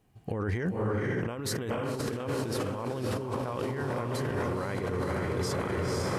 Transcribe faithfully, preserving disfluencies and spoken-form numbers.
Order here. Order here. And I'm just going to open up this modeling tool palette here. I'm just going to drag it over to the side.